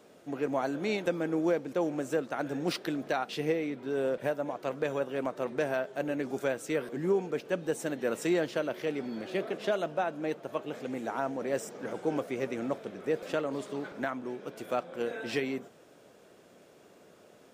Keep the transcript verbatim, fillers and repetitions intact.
من غير معلمين. ثم نواب تو مازالت عندهم مشكل نتاع شهايد هذا معترف به وهذا غير معترف بها، أن نلقوا فيها صيغ. اليوم باش تبدا السنة الدراسية إن شاء الله خالية من المشاكل، إن شاء الله بعد ما يتفق الإقليمي العام ورئاسة الحكومة في هذه النقطة بالذات إن شاء الله نوصلوا نعملوا اتفاق جيد.